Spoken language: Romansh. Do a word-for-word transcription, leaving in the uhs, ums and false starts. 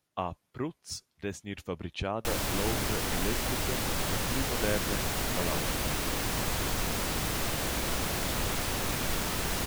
A Pruz dess gnir fabrichada l'ouvra electrica la plü moderna da l'Austria.